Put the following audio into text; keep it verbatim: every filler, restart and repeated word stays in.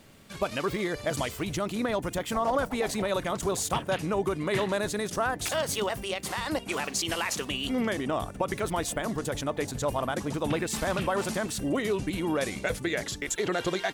But never fear, as my free junk email protection on all F B X email accounts will stop that no-good mail menace in his tracks. Curse you, F B X man! You haven't seen the last of me! Maybe not, but because my spam protection updates itself automatically to the latest spam and virus attempts, we'll be ready. F B X, it's internet to the X.